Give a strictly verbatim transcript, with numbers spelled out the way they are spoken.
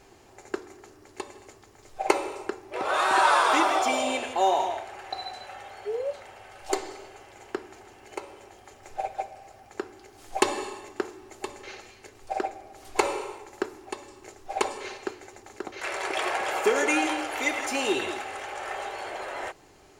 fifteen all. thirty fifteen.